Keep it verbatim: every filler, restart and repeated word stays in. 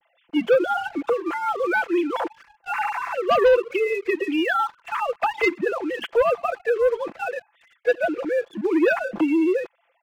Y tomaron tornado arriba al valor que tenía así de la UNESCO al Parque de los González, de San Romés, Muriel y